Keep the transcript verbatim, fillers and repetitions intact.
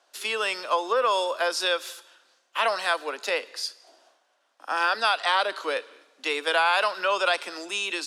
feeling a little as if I don't have what it takes. I'm not adequate, David. I don't know that I can lead as